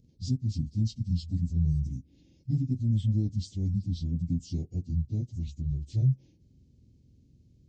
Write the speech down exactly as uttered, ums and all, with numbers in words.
За президентските избори во ноември. Додека продолжуваат истрагите за обидот за атентат врз Доналд Трамп,